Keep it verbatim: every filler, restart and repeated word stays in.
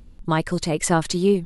Michael takes after you.